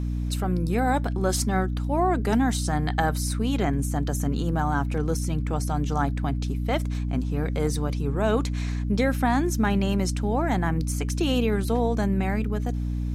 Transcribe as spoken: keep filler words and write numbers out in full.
From Europe, listener Tor Gunnarsson of Sweden sent us an email after listening to us on July twenty-fifth, and here is what he wrote. Dear friends, my name is Tor, and I'm sixty-eight years old and married with a